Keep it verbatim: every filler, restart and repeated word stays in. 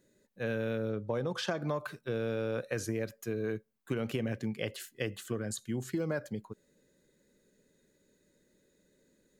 bajnokságnak, ezért külön kiemeltünk egy, egy Florence Pugh filmet, mikor